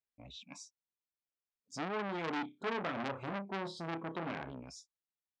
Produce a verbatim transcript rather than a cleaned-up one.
お願いします。都合により当番を変更することがあります。